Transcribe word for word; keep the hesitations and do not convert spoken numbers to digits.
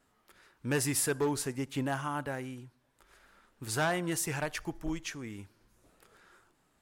Mezi sebou se děti nehádají, vzájemně si hračku půjčují.